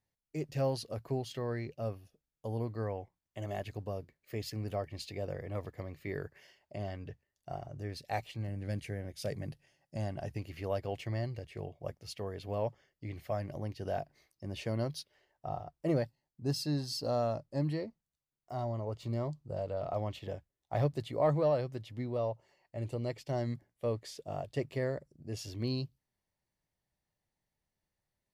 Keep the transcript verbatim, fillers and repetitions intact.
It tells a cool story of a little girl and a magical bug facing the darkness together and overcoming fear. And uh, there's action and adventure and excitement. And I think if you like Ultraman, that you'll like the story as well. You can find a link to that in the show notes. Uh, anyway, this is uh, M J. I want to let you know that uh, I want you to, I hope that you are well. I hope that you be well. And until next time, folks, uh, take care. This is me.